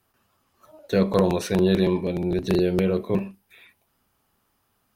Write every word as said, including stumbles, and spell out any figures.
Icyakora Musenyeri Mbonerarya yemera ko